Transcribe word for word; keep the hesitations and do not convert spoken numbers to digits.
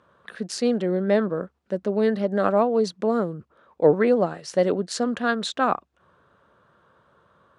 could seem to remember that the wind had not always blown, or realize that it would sometimes stop.